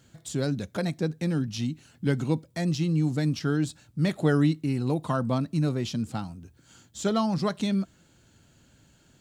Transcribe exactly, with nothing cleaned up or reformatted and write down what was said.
actuel de Connected Energy, le groupe Engie New Ventures, Macquarie et Low Carbon Innovation Fund. Selon Joachim